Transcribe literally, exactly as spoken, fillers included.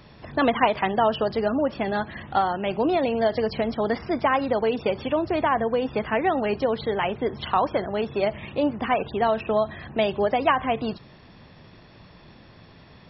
那么他也谈到说，这个目前呢，呃，美国面临了这个全球的四加一的威胁，其中最大的威胁，他认为就是来自朝鲜的威胁。因此，他也提到说，美国在亚太地区。